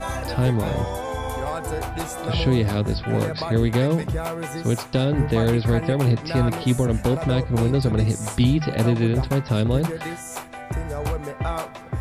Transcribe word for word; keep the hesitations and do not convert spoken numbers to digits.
timeline to show you how this works. Here we go. So it's done. There it is right there. I'm going to hit T on the keyboard on both Mac and Windows. I'm going to hit B to edit it into my timeline.